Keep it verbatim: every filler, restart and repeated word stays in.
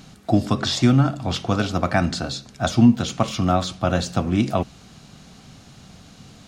Confecciona els quadres de vacances, assumptes personals per a establir el